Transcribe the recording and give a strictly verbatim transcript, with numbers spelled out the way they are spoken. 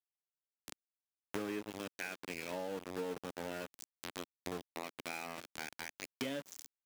really isn't what's happening at all in the world nonetheless. We'll talk about. I, I guess